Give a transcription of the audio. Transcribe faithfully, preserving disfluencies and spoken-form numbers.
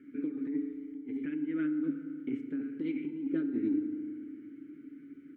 Cortes están llevando esta técnica de